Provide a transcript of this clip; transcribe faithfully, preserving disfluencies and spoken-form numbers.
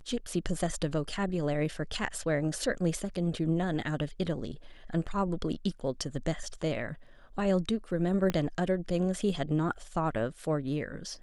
Gypsy possessed a vocabulary for cat swearing certainly second to none out of Italy, and probably equal to the best there, while Duke remembered and uttered things he had not thought of for years.